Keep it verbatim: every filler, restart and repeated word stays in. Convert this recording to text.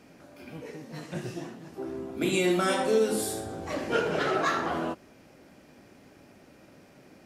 Me and my goose.